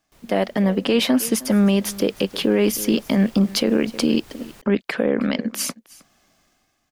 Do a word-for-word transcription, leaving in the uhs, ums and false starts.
that a navigation system meets the accuracy and integrity requirements.